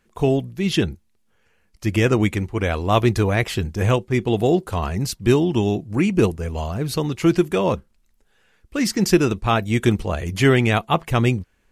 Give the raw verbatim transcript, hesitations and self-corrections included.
called Vision. Together we can put our love into action to help people of all kinds build or rebuild their lives on the truth of God. Please consider the part you can play during our upcoming